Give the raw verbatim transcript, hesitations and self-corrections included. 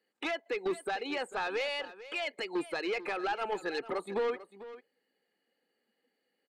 ¿Qué te gustaría saber? ¿Qué te gustaría que habláramos en el próximo?